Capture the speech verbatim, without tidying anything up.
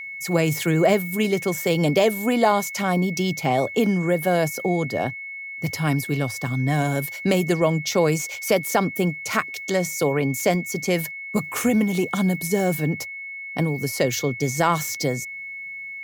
its way through every little thing and every last tiny detail in reverse order. The times we lost our nerve, made the wrong choice, said something tactless or insensitive, were criminally unobservant, and all the social disasters